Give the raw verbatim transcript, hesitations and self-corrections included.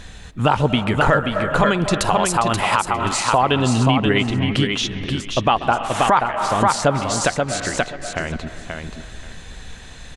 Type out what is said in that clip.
That'll be good. That'll be good. Coming to tell us how unhappy is sodden and inebriating geek about that fracas on seventy-second Street, Harrington.